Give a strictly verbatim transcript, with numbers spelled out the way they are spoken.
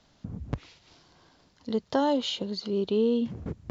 летающих зверей